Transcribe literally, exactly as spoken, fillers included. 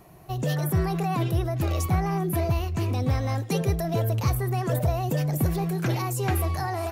Eu sunt mai creativă, tu ești talent înțeleg. Dar n-am, n-am decât o viață ca să-ți demonstrezi. Dar sufletul, curaj și eu să colorez.